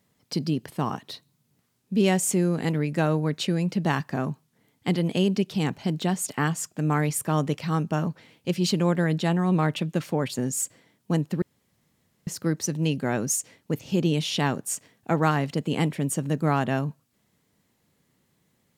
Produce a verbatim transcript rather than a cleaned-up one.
to deep thought. Biassou and Rigaud were chewing tobacco, and an aide-de-camp had just asked the Maréchal de Campo if he should order a general march of the forces, when three groups of Negroes, with hideous shouts, arrived at the entrance of the grotto.